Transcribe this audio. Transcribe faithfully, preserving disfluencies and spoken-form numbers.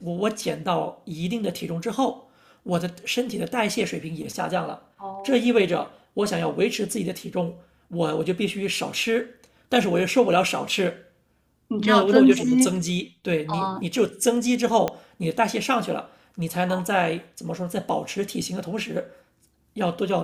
我我减到一定的体重之后，我的身体的代谢水平也下降了。哦，这意味着我想要维持自己的体重，我我就必须少吃，但是我又受不了少吃，那我就只能增肌。对你，你只有增肌之后，你的代谢上去了，你才能在怎么说，在保持体型的同时，要都叫